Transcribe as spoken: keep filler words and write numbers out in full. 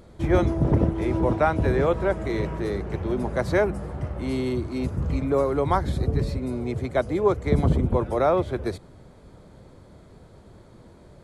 Importante de otras que, este, que tuvimos que hacer y, y, y lo, lo más este, significativo es que hemos incorporado setecientos